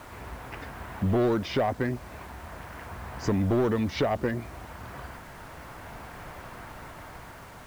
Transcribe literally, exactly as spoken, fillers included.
board shopping, some boredom shopping.